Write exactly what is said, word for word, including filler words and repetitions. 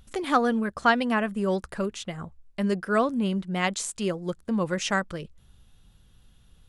Beth and Helen were climbing out of the old coach now, and the girl named Madge Steele looked them over sharply.